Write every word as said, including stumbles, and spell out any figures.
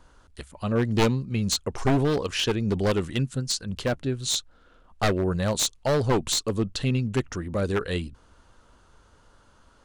If honoring them means approval of shedding the blood of infants and captives, I will renounce all hopes of obtaining victory by their aid.